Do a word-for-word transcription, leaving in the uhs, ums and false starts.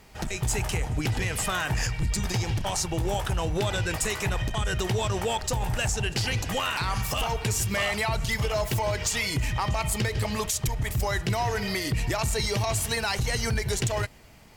Hey, ticket, we been fine. We do the impossible, walking on water, then taking a part of the water, walked on blessed and drink wine. I'm focused, man. Y'all give it up for a G. I'm about to make them look stupid for ignoring me. Y'all say you hustling, I hear you niggas touring.